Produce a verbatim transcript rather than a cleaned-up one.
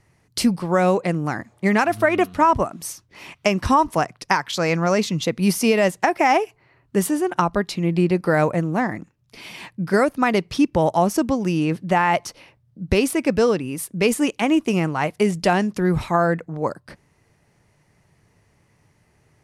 to grow and learn. You're not afraid mm. of problems and conflict, actually, in relationship. You see it as, okay, this is an opportunity to grow and learn. Growth-minded people also believe that basic abilities, basically anything in life, is done through hard work.